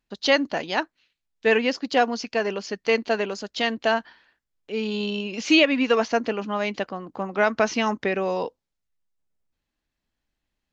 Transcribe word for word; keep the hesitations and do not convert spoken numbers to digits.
ochenta, ¿ya? Pero yo escuchaba música de los setenta, de los ochenta, y sí he vivido bastante los noventa con, con gran pasión, pero